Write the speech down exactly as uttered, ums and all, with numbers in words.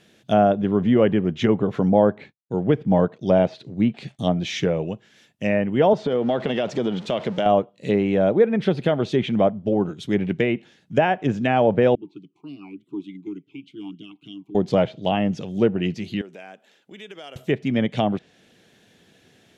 uh, the review I did with Joker from Mark, or with Mark, last week on the show. And we also, Mark and I got together to talk about a, uh, we had an interesting conversation about borders. We had a debate. That is now available to the crowd. Of course, you can go to patreon.com forward slash Lions of Liberty to hear that. We did about a fifty-minute conversation.